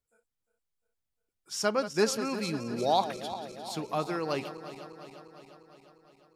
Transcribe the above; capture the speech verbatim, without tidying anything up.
some of this movie walked so other like